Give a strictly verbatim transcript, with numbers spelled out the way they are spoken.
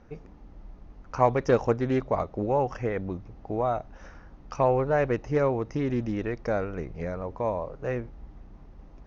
เขาไปเจอคนที่ดีกว่ากูว่าโอเคมึงกูว่าเขาได้ไปเที่ยวที่ดีๆด้วยกันอะไรเงี้ยแล้วก็ได้